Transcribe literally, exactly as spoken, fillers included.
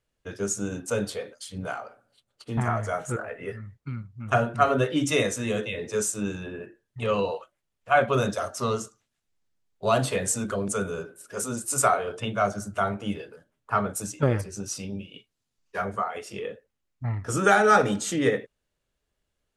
也就是政权的熏陶熏陶这样子来念。嗯嗯，他他们的意见也是有点就是有，他也不能讲说完全是公正的，可是至少有听到就是当地人的他们自己的就是心理想法一些。嗯，可是他让你去